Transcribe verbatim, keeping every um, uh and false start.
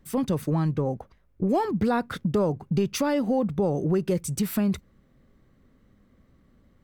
front of one dog. One black dog dey try hold ball wey get different